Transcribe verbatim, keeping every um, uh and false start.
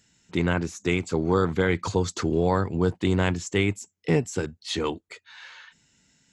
the United States, or we're very close to war with the United States, it's a joke.